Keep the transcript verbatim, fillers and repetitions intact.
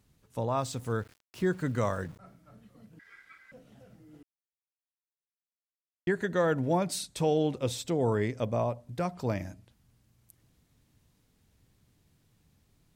philosopher Kierkegaard. Kierkegaard once told a story about Duckland.